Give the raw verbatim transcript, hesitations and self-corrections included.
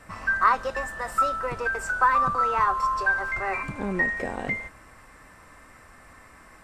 I guess the secret is finally out, Jennifer. Oh my god.